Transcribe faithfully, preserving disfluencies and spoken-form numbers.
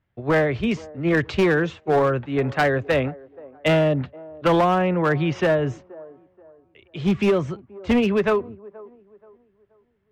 where he's near tears for the entire thing, and the line where he says he feels, to me, without